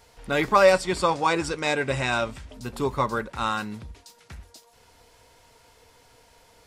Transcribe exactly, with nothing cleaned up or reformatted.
Now you're probably asking yourself, why does it matter to have the tool cupboard on